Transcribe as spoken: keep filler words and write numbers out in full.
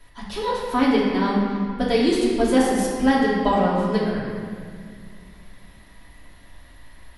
I cannot find it now, but I used to possess a splendid bottle of liquor.